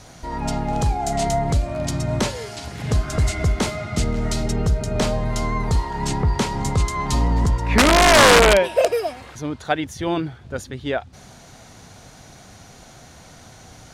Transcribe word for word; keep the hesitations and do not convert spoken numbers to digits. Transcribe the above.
Cool! So Tradition, dass wir hier